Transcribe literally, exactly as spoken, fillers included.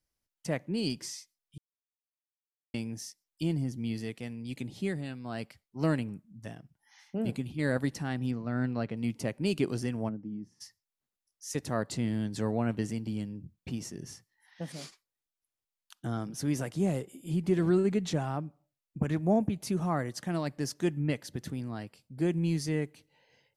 techniques things in his music, and you can hear him like learning them. Mm. You can hear every time he learned like a new technique, it was in one of these sitar tunes or one of his Indian pieces. Okay. Um, so he's like, yeah, he did a really good job, but it won't be too hard. It's kind of like this good mix between like good music